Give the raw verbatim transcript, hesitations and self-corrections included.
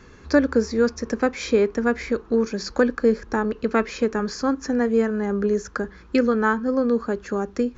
Столько звезд, это вообще, это вообще ужас, сколько их там, и вообще там солнце, наверное, близко, и луна, на луну хочу, а ты?